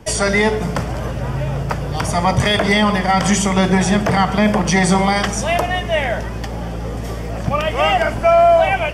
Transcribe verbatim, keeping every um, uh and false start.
Solide. Alors, ça va très bien. On est rendu sur le deuxième tremplin pour Jason Lance.